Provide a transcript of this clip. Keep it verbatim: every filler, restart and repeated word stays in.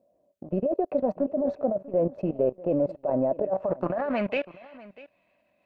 Diría yo que es bastante más conocida en Chile que en España, pero afortunadamente